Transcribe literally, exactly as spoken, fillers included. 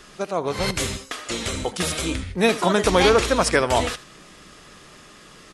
方はご存知、お気づきね、コメントもいろいろ来てますけども、